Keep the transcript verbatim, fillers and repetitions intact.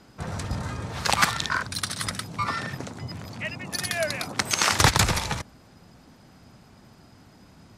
Enemies in the area!